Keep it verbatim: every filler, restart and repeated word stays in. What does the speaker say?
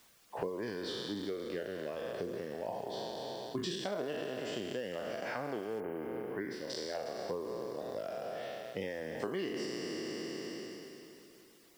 quote is, we go together like cooking laws, which is kind of an interesting thing. Like, how in the world do we create something out of a quote like that? And for me, it's